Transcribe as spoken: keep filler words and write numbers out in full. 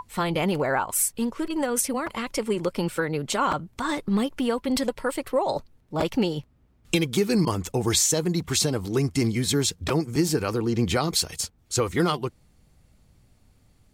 find anywhere else, including those who aren't actively looking for a new job, but might be open to the perfect role, like me. In a given month, over seventy percent of LinkedIn users don't visit other leading job sites. So if you're not looking...